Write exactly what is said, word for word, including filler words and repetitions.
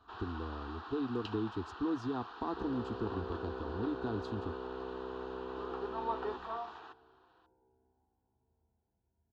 lucrărilor de aici explozia, patru muncitori din păcate au murit, alți cinci au